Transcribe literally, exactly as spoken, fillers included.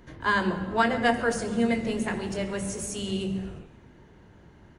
Um, one of the first in human things that we did was to see